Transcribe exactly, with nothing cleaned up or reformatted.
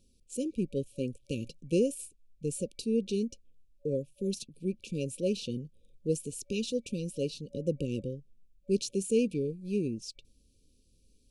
Some people think that this, the Septuagint, or First Greek translation, was the special translation of the Bible which the Savior used.